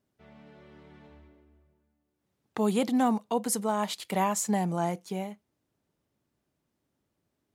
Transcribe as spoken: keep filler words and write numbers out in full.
Po jednom obzvlášť krásném létě